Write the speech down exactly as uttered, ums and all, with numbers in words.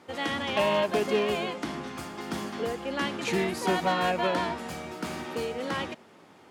than I ever did. Looking like a true survivor, feeling like a